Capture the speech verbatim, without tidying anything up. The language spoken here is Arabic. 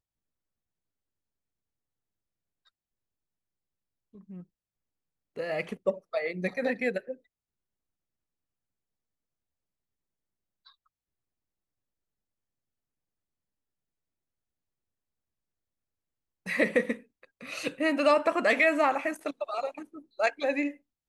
مهم. ده اكيد تحفه يعني، ده كده كده. انت تقعد تاخد اجازه على حس ال- على حس الاكله دي.